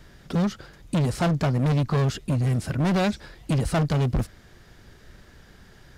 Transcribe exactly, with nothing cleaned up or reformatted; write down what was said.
y de falta de médicos y de enfermeras y de falta de profesionales.